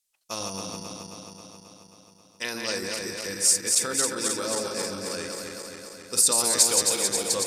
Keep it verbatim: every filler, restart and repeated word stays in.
Um, and like, it, it's, it turned out really well, and like, the song I still like, what's up